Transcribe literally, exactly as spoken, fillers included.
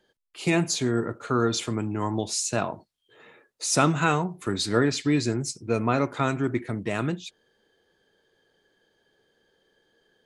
cancer occurs from a normal cell. Somehow, for various reasons, the mitochondria become damaged.